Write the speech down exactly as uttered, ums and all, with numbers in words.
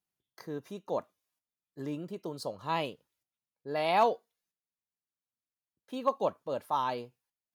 คือพี่กดลิงก์ที่ตูนส่งให้แล้วพี่ก็กดเปิดไฟล์